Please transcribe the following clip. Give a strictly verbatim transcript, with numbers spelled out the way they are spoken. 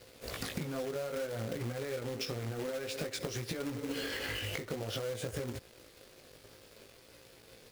inaugurar, y me alegra mucho, inaugurar esta exposición que, como sabes, se centra